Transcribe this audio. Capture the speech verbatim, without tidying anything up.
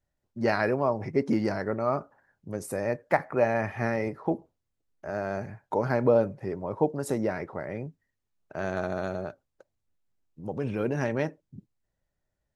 dài đúng không, thì cái chiều dài của nó mình sẽ cắt ra hai khúc à, của hai bên, thì mỗi khúc nó sẽ dài khoảng à, một mét rưỡi đến hai mét.